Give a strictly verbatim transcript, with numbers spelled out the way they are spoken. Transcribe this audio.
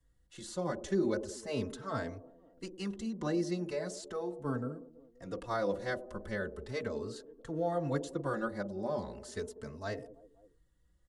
She saw, too, at the same time, the empty blazing gas stove burner and the pile of half-prepared potatoes to warm which the burner had long since been lighted.